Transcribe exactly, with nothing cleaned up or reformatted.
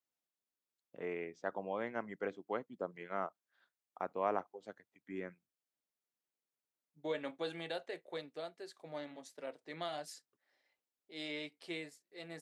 eh, se acomoden a mi presupuesto y también a, a todas las cosas que estoy pidiendo. Bueno, pues mira, te cuento antes como de mostrarte más, eh, que es- en